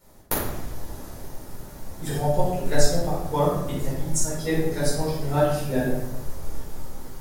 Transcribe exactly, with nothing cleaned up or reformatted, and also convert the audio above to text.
Il remporte le classement par points et termine cinquième au classement général final.